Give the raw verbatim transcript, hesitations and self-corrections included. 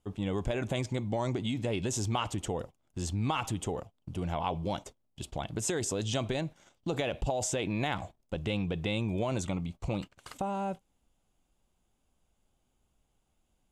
You know, repetitive things can get boring, but you, hey, this is my tutorial. This is my tutorial. I'm doing how I want, just playing. But seriously, let's jump in. Look at it pulsating now. Ba-ding, ba-ding. One is going to be zero point five.